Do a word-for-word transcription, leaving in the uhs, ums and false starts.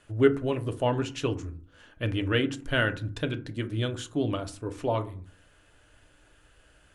whipped one of the farmer's children, and the enraged parent intended to give the young schoolmaster a flogging.